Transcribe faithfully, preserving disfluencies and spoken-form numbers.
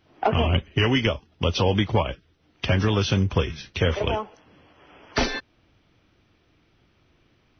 Okay. All right, here we go. Let's all be quiet. Kendra, listen, please, carefully.